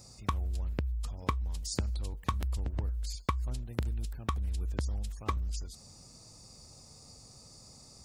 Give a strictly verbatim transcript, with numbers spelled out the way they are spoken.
You know, one called Monsanto Chemical Works, funding the new company with his own funds as